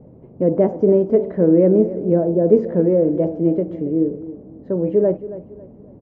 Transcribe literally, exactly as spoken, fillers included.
Your designated career means your, your this career is designated to you. So would you like